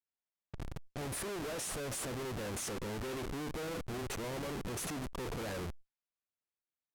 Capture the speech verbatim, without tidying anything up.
Un film western statunitense con Gary Cooper, Ruth Roman e Steve Cochran.